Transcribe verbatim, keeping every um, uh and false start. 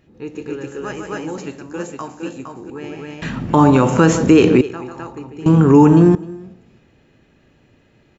Ridiculous. What is the most ridiculous outfit you could wear on your first date without without ruining